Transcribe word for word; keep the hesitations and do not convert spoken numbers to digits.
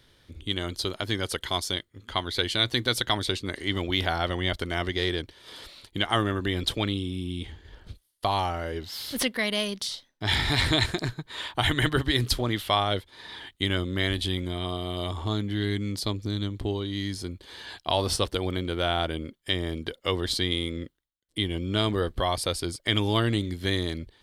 You know, and so I think that's a constant conversation. I think that's a conversation that even we have and we have to navigate. And, you know, I remember being twenty-five. It's a great age. I remember being twenty-five, you know, managing a uh, hundred and something employees and all the stuff that went into that, and, and overseeing, you know, number of processes, and learning then